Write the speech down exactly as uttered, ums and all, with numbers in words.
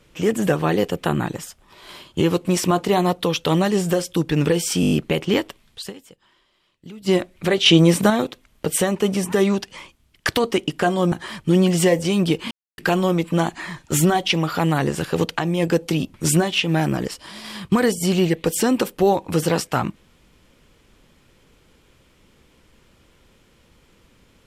лет сдавали этот анализ. И вот несмотря на то, что анализ доступен в России пять лет, представляете, люди, врачи не знают, пациенты не сдают, кто-то экономит, но нельзя деньги экономить на значимых анализах. И вот омега три, значимый анализ. Мы разделили пациентов по возрастам.